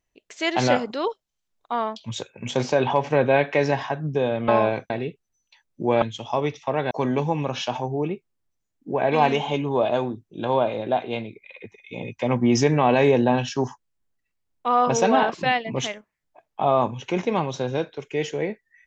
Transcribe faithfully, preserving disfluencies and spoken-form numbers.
كتير انا شاهدوه. اه. مس- مسلسل الحفرة ده كذا حد اه. ما عليه، ومن صحابي اتفرج عليه، كلهم رشحوه لي وقالوا عليه امم. حلو قوي، اللي هو لا يعني، يعني كانوا بيزنوا عليا اللي انا اشوفه. اه، بس هو انا فعلا مش حلو. اه مشكلتي مع المسلسلات التركية شوية،